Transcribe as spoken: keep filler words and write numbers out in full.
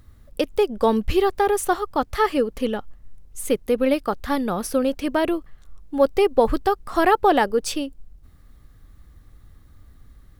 ଏତେ ଗମ୍ଭୀରତାର ସହ କଥା ହେଉଥିଲ, ସେତେବେଳେ କଥା ନଶୁଣିଥିବାରୁ ମୋତେ ବହୁତ ଖରାପ ଲାଗୁଛି।